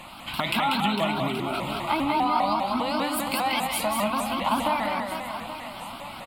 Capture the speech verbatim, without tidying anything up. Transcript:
I kind of do like Lou. I know Lou is good. So does the other.